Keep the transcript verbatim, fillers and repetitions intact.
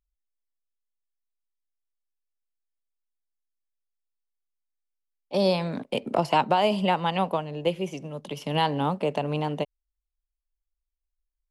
Em, eh, o sea, va de la mano con el déficit nutricional, ¿no? Que terminan